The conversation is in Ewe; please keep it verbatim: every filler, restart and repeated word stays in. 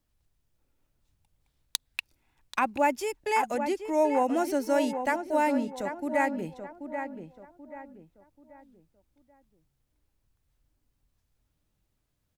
Abuadzi kple odikrowo wɔ mɔzɔzɔ yi Takpoa nyi Tsɔkudagbe.